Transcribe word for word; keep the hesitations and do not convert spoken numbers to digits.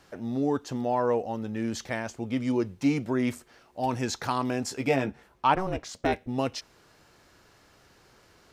More tomorrow on the newscast. We'll give you a debrief on his comments. Again, I don't expect much